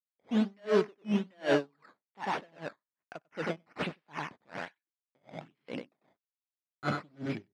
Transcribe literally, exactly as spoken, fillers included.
We know that we know that's a, a preventative factor in everything. Absolutely.